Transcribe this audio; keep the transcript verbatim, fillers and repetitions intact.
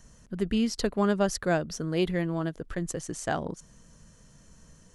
But the bees took one of us grubs and laid her in one of the princess's cells.